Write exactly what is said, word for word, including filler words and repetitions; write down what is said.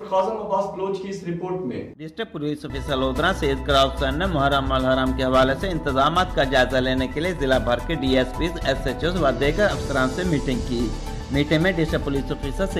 खासम Abbas Bloch की इस report में district police officer lodhra Syed कराउसन ने मुहर्रम अल हराम के हवाले से इंतजामात का जायजा लेने के लिए जिला भर के D S P, S H O व दीगर अफसरान से मीटिंग की। मीटिंग में डिस्ट्रिक्ट पुलिस ऑफिसर